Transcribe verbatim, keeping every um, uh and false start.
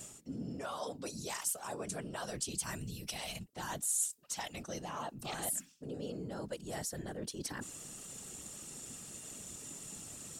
No, but yes, I went to another tea time in the U K. That's technically that, but... Yes. What do you mean, no, but yes, another tea time?